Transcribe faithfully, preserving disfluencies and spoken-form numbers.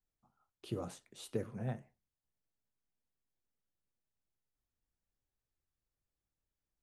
気はししてるね。